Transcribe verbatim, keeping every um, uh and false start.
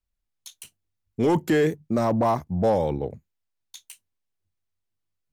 Nwoke na-agba bọọlụ